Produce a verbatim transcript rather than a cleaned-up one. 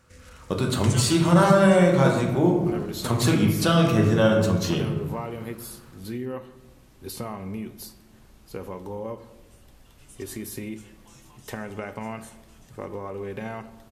어떤 정치 현안을 가지고 정치적 입장을 개진하는 정치인. The song mutes. So if I go up, as you see, it turns back on. If I go all the way down,